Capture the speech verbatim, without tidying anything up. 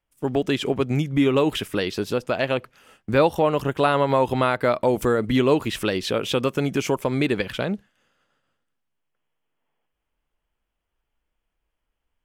verbod is op het niet-biologische vlees. Dus dat we eigenlijk wel gewoon nog reclame mogen maken over biologisch vlees. Zodat er niet een soort van middenweg zijn.